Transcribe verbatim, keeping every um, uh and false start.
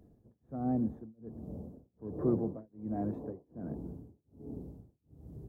signed and submitted for approval by the United States Senate.